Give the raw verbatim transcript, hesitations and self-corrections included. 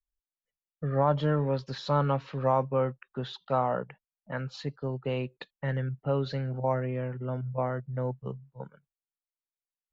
Roger was the son of Robert Guiscard and Sikelgaita, an imposing warrior Lombard noblewoman.